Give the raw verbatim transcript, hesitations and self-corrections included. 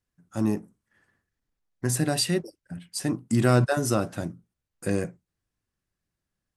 Hani mesela şey derler, sen iraden zaten e,